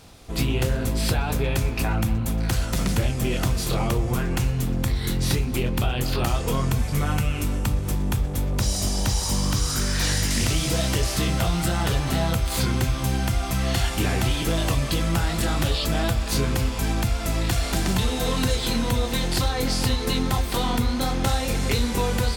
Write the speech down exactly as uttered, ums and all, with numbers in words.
dir sagen kann. Und wenn wir uns trauen, sind wir bald Frau und Mann. Liebe ist in unseren Herzen, ja, Liebe und gemeinsame Schmerzen. Du und ich, nur wir zwei sind immer vorn dabei, in Wolvers